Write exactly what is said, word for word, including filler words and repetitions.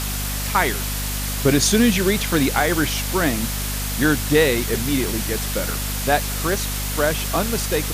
tired. But as soon as you reach for the Irish Spring, your day immediately gets better. That crisp, fresh, unmistakable